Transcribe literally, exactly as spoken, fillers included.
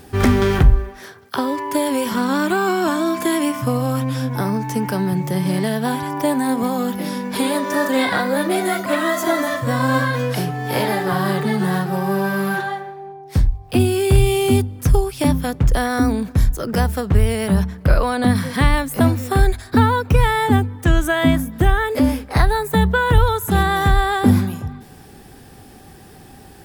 Alt det vi har og alt det vi får, allting kan vente, hele verden er vår. En, to, tre, alle mine girls on the floor. Hele verden er vår. I to jeg var down, så gaffar bitter. Girl wanna have some fun. Ok, la tusa is done.